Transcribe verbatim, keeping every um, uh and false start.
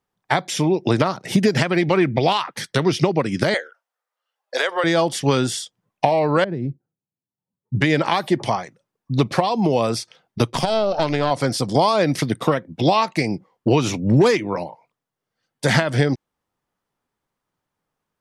Absolutely not. He didn't have anybody to block. There was nobody there. And everybody else was already being occupied. The problem was the call on the offensive line for the correct blocking was way wrong. To have him